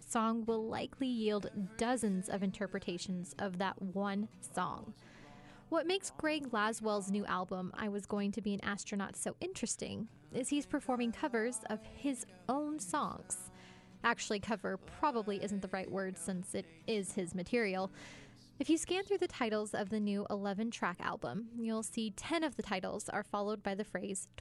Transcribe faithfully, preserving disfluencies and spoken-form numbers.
song will likely yield dozens of interpretations of that one song. What makes Greg Laswell's new album, I Was Going to Be an Astronaut, so interesting is he's performing covers of his own songs. Actually, cover probably isn't the right word since it is his material. If you scan through the titles of the new eleven-track album, you'll see ten of the titles are followed by the phrase